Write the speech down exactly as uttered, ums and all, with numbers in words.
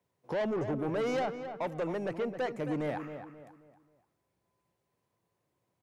ارقامه الهجوميه افضل منك انت كجناح.